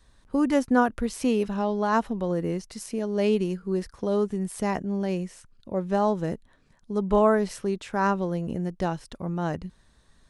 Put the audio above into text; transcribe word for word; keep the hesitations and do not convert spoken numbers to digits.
Who does not perceive how laughable it is to see a lady who is clothed in satin lace or velvet laboriously travelling in the dust or mud?